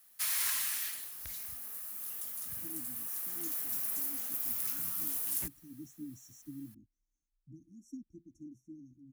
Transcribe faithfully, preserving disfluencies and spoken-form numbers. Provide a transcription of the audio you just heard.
This thing is sustainable. But also people tend to feel that